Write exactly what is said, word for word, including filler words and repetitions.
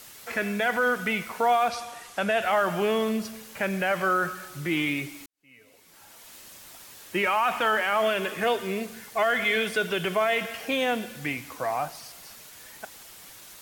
can never be crossed and that our wounds can never be healed. The author, Alan Hilton, argues that the divide can be crossed.